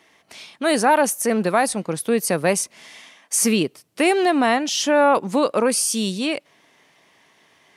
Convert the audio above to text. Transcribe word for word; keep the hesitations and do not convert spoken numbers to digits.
Ну і зараз цим девайсом користується весь світ. Тим не менш, в Росії